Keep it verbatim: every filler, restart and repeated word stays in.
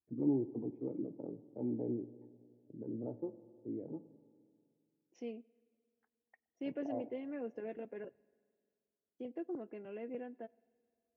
Siempre me gustó mucho verlo otra vez. El del, el del brazo de hierro. Sí, sí, pues a mí Ah, también me gustó verlo, pero siento como que no le dieron